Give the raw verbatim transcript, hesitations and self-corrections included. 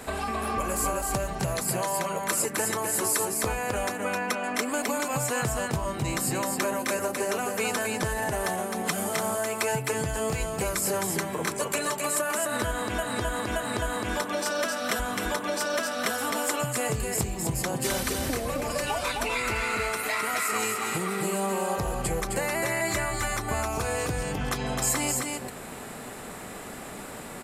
¿Cuál es la sensación? Lo que hiciste no se supera. Dime cuál va a ser esa condición, pero quédate la vida entera. Ay, que hay que en tu habitación. Prometo que no pasará nada. Nada más lo que hicimos ayer. Un día borracho te